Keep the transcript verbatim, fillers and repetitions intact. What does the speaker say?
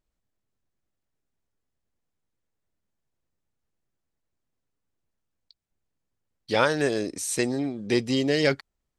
Yani senin dediğine yakın.